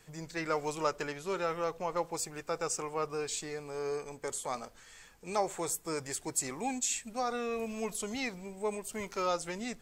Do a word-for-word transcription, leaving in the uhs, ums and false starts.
dintre ei l-au văzut la televizor, iar acum aveau posibilitatea să-l vadă și în, în persoană. N-au fost discuții lungi, doar mulțumiri, vă mulțumim că ați venit.